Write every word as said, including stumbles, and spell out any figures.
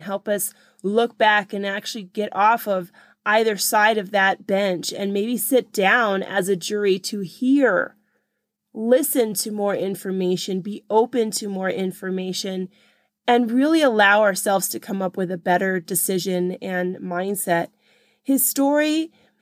help us look back and actually get off of either side of that bench and maybe sit down as a jury to hear, listen to more information, be open to more information, and really allow ourselves to come up with a better decision and mindset. His story